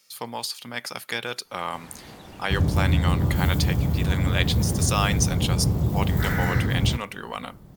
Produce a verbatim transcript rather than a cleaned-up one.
for most of the mechs I've gathered. Um, are you planning on kind of taking the Lineal Legends designs and just porting them over to engine, or do you want to